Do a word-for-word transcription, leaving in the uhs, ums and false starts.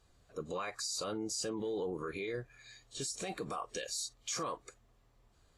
The black sun symbol over here. Just think about this. Trump.